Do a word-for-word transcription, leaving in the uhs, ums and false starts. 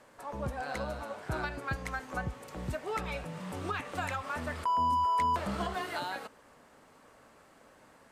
ครอบครัวเธอคือมันมันมันมันจะพูดไงเหมือนเกิดออกมาจาก